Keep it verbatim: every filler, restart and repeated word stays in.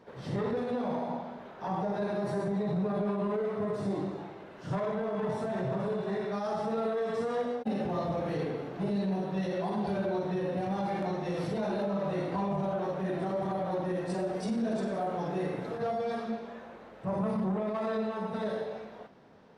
সেই জন্য আপনাদের কাছে বিনীতভাবে অনুরোধ করছি, সর্ব অবস্থায় হজের যে কাজগুলো রয়েছে দিনের মধ্যে, অন্তরের মধ্যে, দেমাগের মধ্যে, খেয়ালের মধ্যে, কল্পনার মধ্যে, জল্পনার মধ্যে, চিন্তা চেতনার মধ্যে তখন ভগবানের মধ্যে